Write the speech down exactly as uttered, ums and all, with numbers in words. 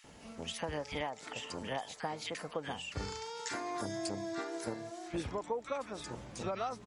Šta da ti radiš? Šta će kako daš? Pismo kao u kafanku. Za nas